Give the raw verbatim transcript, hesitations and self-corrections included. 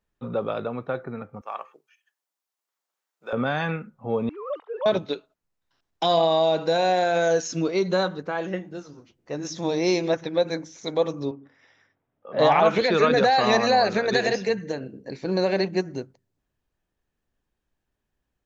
ده بقى ده متأكد انك ما تعرفوش. ده مان هو ني... برضه اه ده اسمه ايه ده بتاع الهند، اصبر كان اسمه ايه، ماثيماتكس برضه. ما آه على فكره اعرفش الفيلم راجع ده يعني، صان لا الفيلم ولا ده غريب ريس. جدا، الفيلم ده غريب جدا.